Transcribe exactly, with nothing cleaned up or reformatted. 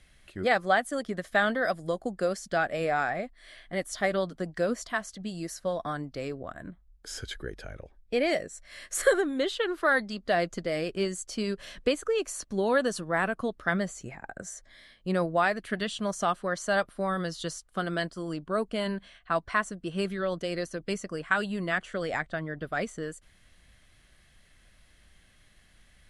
Cute. Yeah, Vlad Silicki, the founder of local ghost dot A I, and it's titled The Ghost Has to Be Useful on Day One. Such a great title. It is. So the mission for our deep dive today is to basically explore this radical premise he has. You know, why the traditional software setup form is just fundamentally broken, how passive behavioral data, so basically how you naturally act on your devices,